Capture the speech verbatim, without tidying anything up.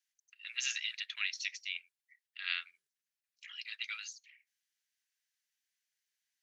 and this is into twenty sixteen. Um, like I think I was